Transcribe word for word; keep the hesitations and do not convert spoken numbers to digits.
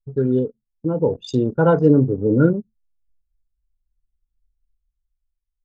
그 하나도 없이 사라지는 부분은